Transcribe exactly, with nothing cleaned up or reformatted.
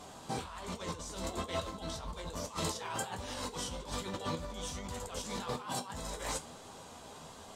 还为了生活，为了梦想，为了放下来。或许有天我们必须要去那八环。